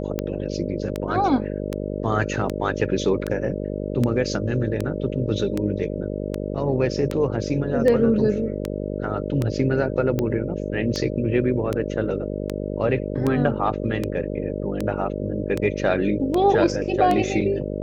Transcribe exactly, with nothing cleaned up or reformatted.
Series है पांच हाँ पांच हाँ पांच एपिसोड का है। तुम अगर समय मिले ना तो तुमको जरूर देखना। और वैसे तो हंसी मजाक वाला जरूर तुम जरूर हाँ तुम हंसी मजाक वाला बोल रहे हो ना, फ्रेंड्स एक मुझे भी बहुत अच्छा लगा। और एक टू एंड हाँ हाफ मैन करके है, टू एंड हाफ मैन करके चार्ली वो चा, उसके चार्ली बारे में शीन भी है।